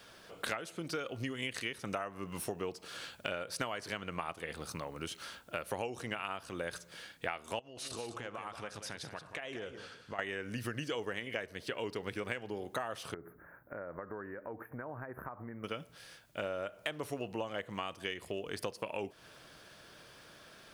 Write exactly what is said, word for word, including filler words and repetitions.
kruispunten opnieuw ingericht. En daar hebben we bijvoorbeeld uh, snelheidsremmende maatregelen genomen. Dus uh, verhogingen aangelegd. Ja, rammelstroken hebben we aangelegd. Dat zijn zeg maar keien waar je liever niet overheen rijdt met je auto, omdat je dan helemaal door elkaar schudt. Uh, waardoor je ook snelheid gaat minderen. Uh, en bijvoorbeeld een belangrijke maatregel is dat we ook